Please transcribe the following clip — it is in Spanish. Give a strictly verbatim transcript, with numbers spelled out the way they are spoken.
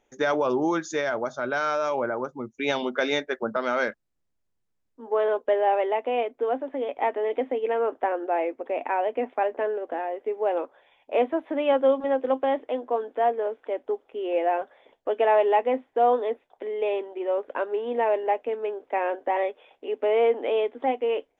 de agua dulce, agua salada o el agua es muy fría, muy caliente? Cuéntame a ver. Bueno, pero la verdad que tú vas a, seguir, a tener que seguir anotando ahí, porque a ver que faltan lugares. Y bueno, esos ríos túrbinos tú lo puedes encontrar los que tú quieras, porque la verdad que son espléndidos. A mí la verdad que me encantan. Y pueden, eh, tú sabes que